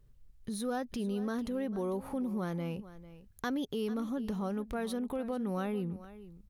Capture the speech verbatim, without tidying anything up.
যোৱা তিনি মাহ ধৰি বৰষুণ হোৱা নাই। আমি এই মাহত ধন উপাৰ্জন কৰিব নোৱাৰিম।